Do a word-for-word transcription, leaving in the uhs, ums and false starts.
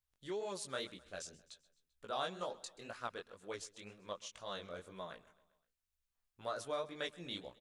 Yours may be pleasant, but I'm not in the habit of wasting much time over mine. Might as well be making a new one.